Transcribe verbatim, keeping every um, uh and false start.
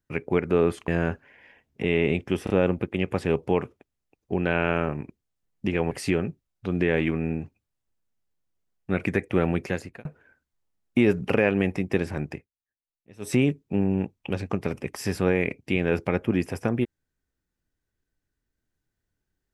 recuerdos, eh, eh, incluso dar un pequeño paseo por una, digamos, acción donde hay un, una arquitectura muy clásica y es realmente interesante. Eso sí, mm, vas a encontrar exceso de tiendas para turistas también.